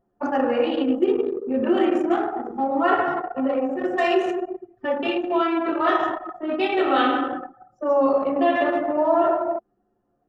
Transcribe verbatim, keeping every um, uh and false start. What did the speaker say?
are very easy. You do this one homework in the exercise thirteen point one, second one. So in that four